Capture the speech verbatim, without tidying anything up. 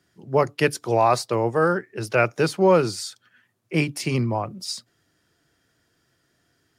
what gets glossed over is that this was eighteen months.